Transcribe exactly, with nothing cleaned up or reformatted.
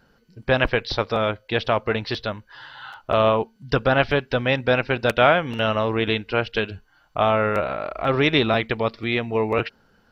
benefits of the guest operating system. Uh, the benefit, the main benefit that I'm you know, really interested are, uh, I really liked about VMware Workstation